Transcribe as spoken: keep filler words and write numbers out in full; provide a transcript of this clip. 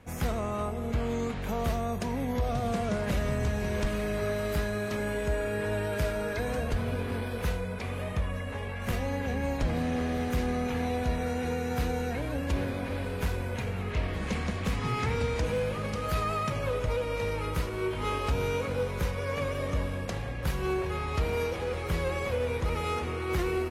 रूठा हुआ